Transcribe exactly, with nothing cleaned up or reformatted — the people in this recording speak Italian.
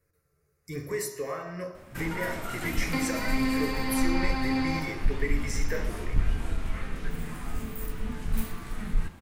In questo anno venne anche decisa l'introduzione del biglietto per i visitatori.